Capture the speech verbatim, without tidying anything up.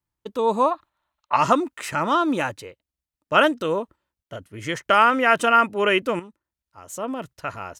हेतोः अहं क्षमां याचे, परन्तु तत् विशिष्टां याचनां पूरयितुम् असमर्थः अस्मि।